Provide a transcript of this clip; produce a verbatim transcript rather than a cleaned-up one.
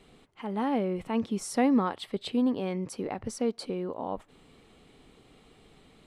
Hello, thank you so much for tuning in to episode two of